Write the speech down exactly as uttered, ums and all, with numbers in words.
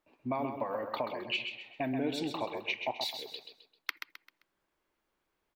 Marlborough College and Merton College, Oxford.